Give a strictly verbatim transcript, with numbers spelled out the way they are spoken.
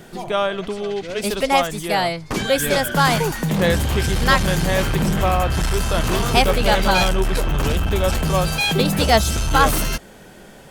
geil und du brichst dir das Bein. Ich bin heftig geil. Du brichst dir das Bein. Jetzt krieg ich noch einen heftigen Part. Du bist ein richtiger Part. Du bist ein richtiger Spaß. Richtiger Spaß.